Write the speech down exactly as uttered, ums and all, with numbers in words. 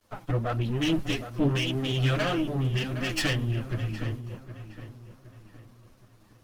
probabilmente come i miglioralbum del decennio precedente.